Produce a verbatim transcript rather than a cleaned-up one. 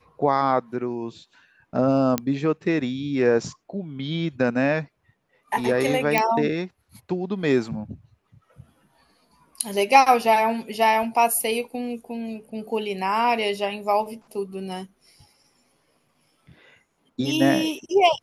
quadros, uh, bijuterias, comida, né? E ah, aí vai ter tudo mesmo. Legal, já é um, já é um passeio com, com, com culinária, já envolve tudo, né? E, e, né? e,